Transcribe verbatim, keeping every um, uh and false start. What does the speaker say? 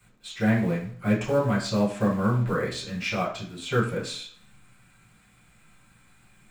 strangling, I tore myself from her embrace and shot to the surface.